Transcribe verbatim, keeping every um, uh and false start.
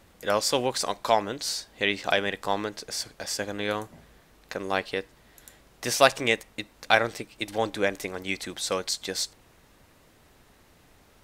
It also works on comments. Here I made a comment a, a second ago. Can like it. Disliking it, it I don't think it won't do anything on YouTube, so it's just